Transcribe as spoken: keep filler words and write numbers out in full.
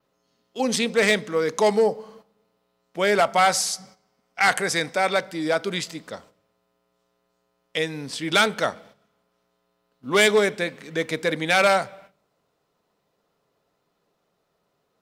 un simple ejemplo de cómo puede La Paz acrecentar la actividad turística. En Sri Lanka, luego de, te, de que terminara